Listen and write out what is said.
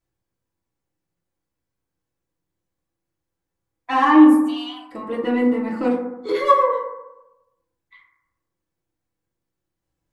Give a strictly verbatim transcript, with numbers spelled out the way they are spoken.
Ay, sí, completamente mejor.